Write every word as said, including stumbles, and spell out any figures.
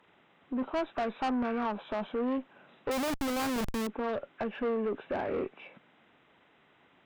Because by some manner of sorcery, only no one in Singapore actually looks their age.